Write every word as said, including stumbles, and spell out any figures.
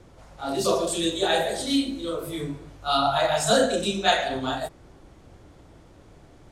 uh, this opportunity. I've actually, you know, if you, uh, I, I started thinking back, you know, my